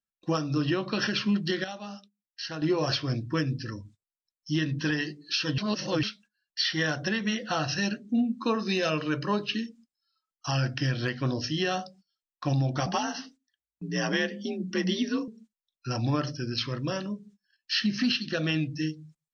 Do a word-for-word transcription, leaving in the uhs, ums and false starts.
Cuando oyó que Jesús llegaba, salió a su encuentro, y entre sollozos se atreve a hacer un cordial reproche al que reconocía como capaz de haber impedido la muerte de su hermano si físicamente